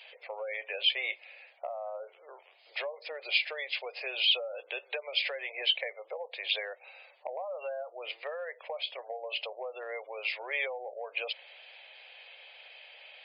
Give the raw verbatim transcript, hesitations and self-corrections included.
parade as he uh, drove through the streets with his uh, d- demonstrating his capabilities there. A lot of that was very questionable as to whether it was real or just